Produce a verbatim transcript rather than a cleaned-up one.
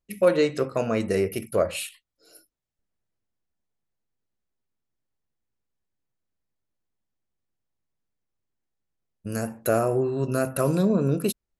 A gente pode aí trocar uma ideia, o que que tu acha? Natal, Natal não, eu nunca estive.